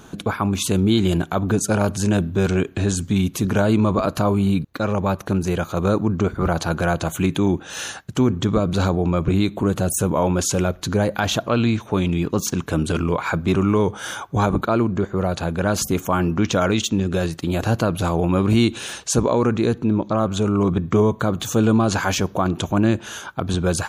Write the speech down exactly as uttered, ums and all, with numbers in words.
بحمشة مليون أبقى صارت زنبر حزبي تجراي مبعتاوي قربات كم زي رخبة ودو حورات هجرات أفليتو تود باب ذهبوا مبرهي كرة سب أو مسألة تجراي أشغلي خوينو يقصل كم زلوا حبيرلو وهابك قالوا ودو حورات هجرات ستيفان دوشاريش نجازتين تهتاب ذهبوا مبرهي سب أو رديت مقرب زلوا بدو كابت فيلم از حشق عن تخونه أبز بزح